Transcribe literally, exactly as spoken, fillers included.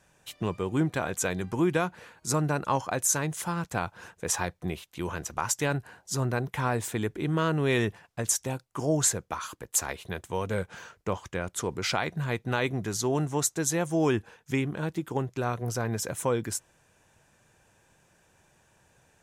Nicht nur berühmter als seine Brüder, sondern auch als sein Vater, weshalb nicht Johann Sebastian, sondern Karl Philipp Emanuel als der große Bach bezeichnet wurde. Doch der zur Bescheidenheit neigende Sohn wusste sehr wohl, wem er die Grundlagen seines Erfolges